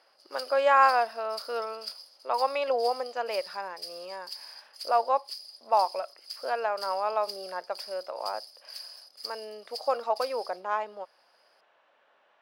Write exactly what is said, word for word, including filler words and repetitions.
มันก็ยากอะเธอคือเราก็ไม่รู้ว่ามันจะเลทขนาดนี้อะเราก็บอกเพื่อนแล้วนะว่าเรามีนัดกับเธอแต่ว่ามันทุกคนเขาก็อยู่กันได้หมด